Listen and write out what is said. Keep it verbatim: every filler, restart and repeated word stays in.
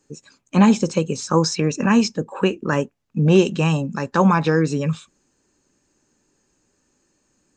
And I used to take it so serious. And I used to quit like mid game, like throw my jersey and